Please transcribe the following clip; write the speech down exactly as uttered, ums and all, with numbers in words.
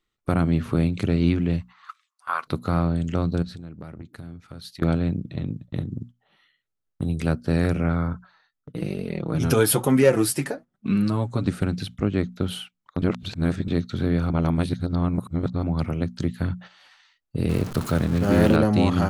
Para mí fue increíble haber tocado en Londres en el Barbican Festival en, en, en, en Inglaterra. Eh, ¿Y bueno, todo eso con vida rústica? no con diferentes proyectos, con diferentes proyectos he viajado a la Mágica, no, no, con la Mojarra Eléctrica, eh, tocar en el Vive Claro, la Latino. moja.